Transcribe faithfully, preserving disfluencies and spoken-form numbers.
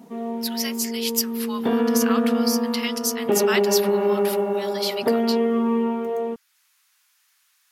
Zusätzlich zum Vorwort des Autors enthält es ein zweites Vorwort von Ulrich Wickert.